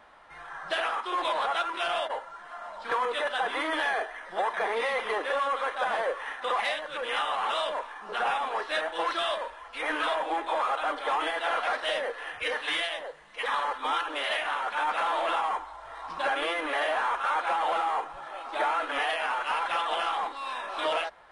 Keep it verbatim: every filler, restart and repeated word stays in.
तनक्कुर को खत्म करो, क्योंकि तदीन है वो कहीं कैसे हो सकता है। तो एक दुनिया वालों जरा मुझसे पूछो इन लोगों को खत्म क्यों नहीं कर सकते? इसलिए कि आसमान मेरे आका का गुलाम, जमीन मेरे आका का गुलाम, चांद मेरे आका का गुलाम, सूरज